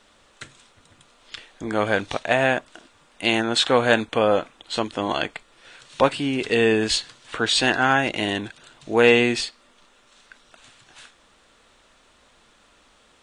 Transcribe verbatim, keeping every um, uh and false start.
And go ahead and put at, and let's go ahead and put something like Bucky is percent I and weighs